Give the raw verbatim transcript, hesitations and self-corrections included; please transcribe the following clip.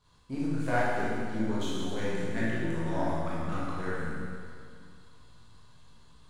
Even the fact that he was in a way connected with the law might not clear him.